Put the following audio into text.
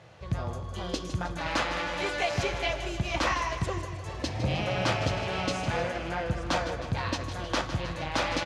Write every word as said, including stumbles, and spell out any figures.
You know, is my mind. It's that shit that we get high to. Yeah.